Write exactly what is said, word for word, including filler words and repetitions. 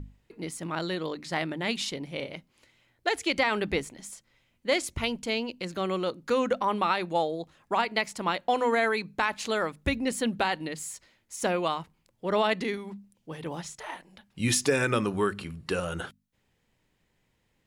In my little examination here. Let's get down to business. This painting is going to look good on my wall, right next to my honorary Bachelor of Bigness and Badness. So, uh, what do I do? Where do I stand? You stand on the work you've done.